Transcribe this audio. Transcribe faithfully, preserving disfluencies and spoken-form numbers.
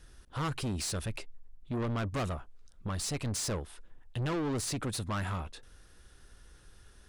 Harkee, Suffolk, you are my brother, my second self, and know all the secrets of my heart.